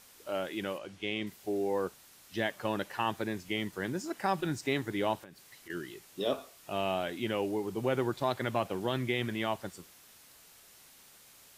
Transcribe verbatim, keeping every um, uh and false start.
uh, you know, a game for Jack Coan, a confidence game for him. This is a confidence game for the offense, period. Yep. Uh, you know, with the whether we're talking about the run game and the offensive